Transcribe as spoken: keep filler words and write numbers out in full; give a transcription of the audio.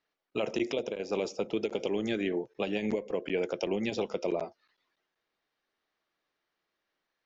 L'article tres de l'Estatut de Catalunya diu: la llengua pròpia de Catalunya és el català.